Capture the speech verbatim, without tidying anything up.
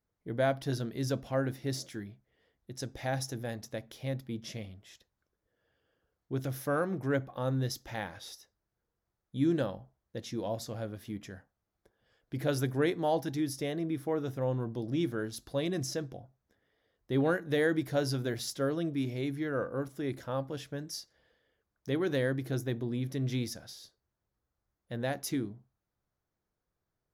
Your baptism is a part of history. It's a past event that can't be changed. With a firm grip on this past, you know that you also have a future. Because the great multitude standing before the throne were believers, plain and simple. They weren't there because of their sterling behavior or earthly accomplishments. They were there because they believed in Jesus. And that too